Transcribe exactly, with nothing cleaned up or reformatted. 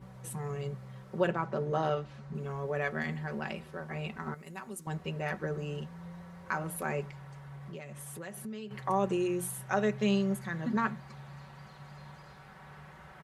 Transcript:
sign. What about the love, you know, or whatever in her life, right? Um, and that was one thing that really, I was like, yes, let's make all these other things kind of not